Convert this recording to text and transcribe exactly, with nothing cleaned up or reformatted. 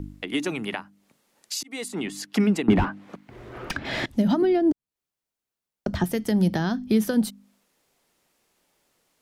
예정입니다. 씨비에스 뉴스 김민재입니다. 네, 화물연대 닷새째입니다. 일선 주...